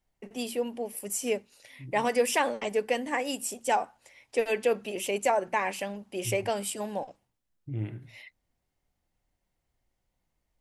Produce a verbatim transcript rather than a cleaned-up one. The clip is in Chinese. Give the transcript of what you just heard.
弟兄不服气，然后就上来就跟他一起叫，就就比谁叫的大声，比谁更凶猛。嗯